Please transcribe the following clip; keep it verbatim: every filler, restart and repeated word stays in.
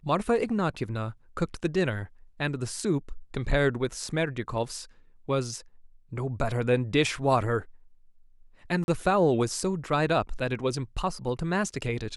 Marfa Ignatyevna cooked the dinner, and the soup, compared with Smerdykov's, was no better than dish water. And the fowl was so dried up that it was impossible to masticate it.